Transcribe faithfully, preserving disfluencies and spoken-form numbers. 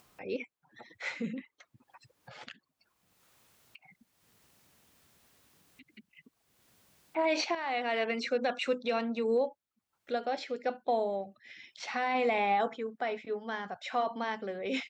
ใช่ใช่ค่ะจะเป็นชุดแบบชุดย้อนยุคแล้วก็ชุดกระโปรงใช่แล้วพริ้วไปพริ้วมาแบบชอบมากเลย